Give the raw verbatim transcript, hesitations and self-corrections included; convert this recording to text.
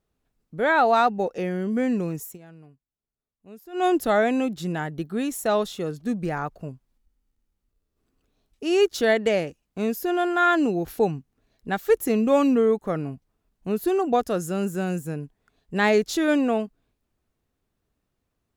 Bere a wɔabɔ ewimber nnonsia no, nsu no ntɔre no gyina degree Celsius dubiako. Iyi kyerɛ dɛ nsu no n'ano wɔ fam, na fiti ndɔn no rekɔ no, nsu no bɔtɔ dzendzeendzen, na ekyir no